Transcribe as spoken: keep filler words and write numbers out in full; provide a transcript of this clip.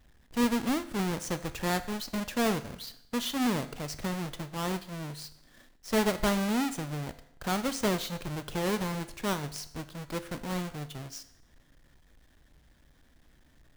Through the influence of the trappers and traders, the Chinook has come into wide use, so that by means of it, conversation can be carried on with tribes speaking different languages.